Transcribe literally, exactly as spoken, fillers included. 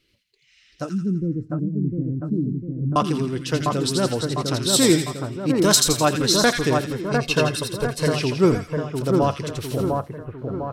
the market will return to those levels anytime soon, it does provide perspective in terms of the potential room for the market to perform.